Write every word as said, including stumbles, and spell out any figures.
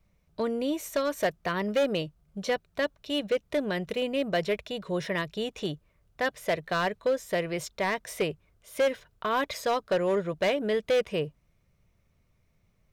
उन्नीस सौ सत्तानवे में, जब तब की वित्त मंत्री ने बजट की घोषणा की थी, तब सरकार को सर्विस टैक्स से सिर्फ आठ सौ करोड़ रुपए मिलते थे।